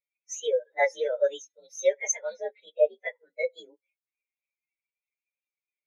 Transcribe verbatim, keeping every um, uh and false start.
lesió o disfunció que segons el criteri facultatiu